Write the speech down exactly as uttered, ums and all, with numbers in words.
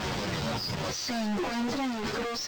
Se encuentra en el cruce